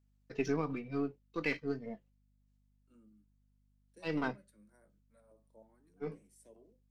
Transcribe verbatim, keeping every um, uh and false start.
thế giới hòa bình hơn, tốt đẹp hơn này. Ừ. Thế Hay mà chẳng hạn là có những ừ. kẻ xấu